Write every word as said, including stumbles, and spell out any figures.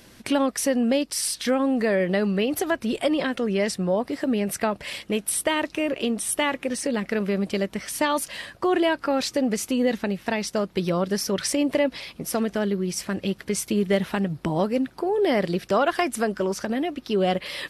Clarkson met Stronger. Nou mense wat hier in die ateljee is, maak die gemeenskap net sterker en sterker. So lekker om weer met julle te gesels. Corlia Karsten, bestuurder van die Vrystaat Bejaardesorgsentrum, en saam met haar Louise van Eck, bestuurder van Bargain Corner, liefdadigheidswinkel. Ons gaan nou 'n bietjie hoor